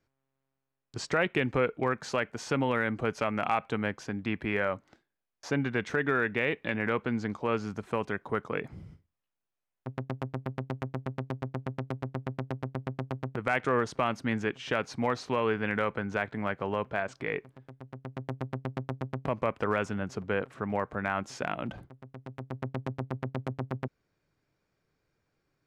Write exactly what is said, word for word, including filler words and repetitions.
The strike input works like the similar inputs on the Optomix and D P O. Send it a trigger or gate, and it opens and closes the filter quickly. The Vactrol response means it shuts more slowly than it opens, acting like a low-pass gate. Pump up the resonance a bit for more pronounced sound.